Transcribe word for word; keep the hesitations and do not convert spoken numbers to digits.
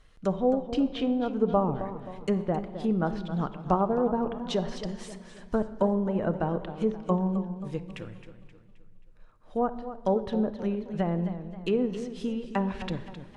The whole teaching of the bar is that he must not bother about justice, but only about his own victory. What ultimately, then, is he after?